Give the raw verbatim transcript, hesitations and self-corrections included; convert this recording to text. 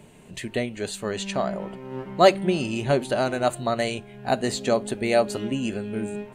and too dangerous for his child. Like me, he hopes to earn enough money at this job to be able to leave and move